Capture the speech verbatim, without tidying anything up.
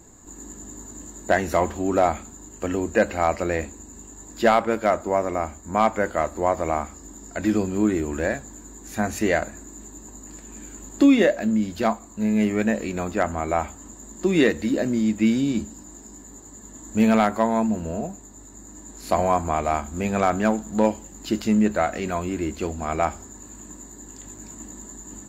တိုင်ဆောင်ထိုးလားဘလို့တက်ထားသလဲကြားဘက်ကသွားသလားမဘက်ကသွားသလားအဒီလိုမျိုးတွေကိုလည်းဆန်းစစ်ရတယ်သူ့ရဲ့အမိကြောင့်ငငယ်ရွယ်နဲ့အိမ်အောင်ကြမှာလားသူ့ရဲ့ဒီအမိသည်မင်္ဂလာကောင်းကောင်းမွန်မွန်ဆောင်ရမှာလားမင်္ဂလာမြောက်သောချစ်ချင်းမြတ်တာအိမ်အောင်ကြီးတွေကြုံမှာလား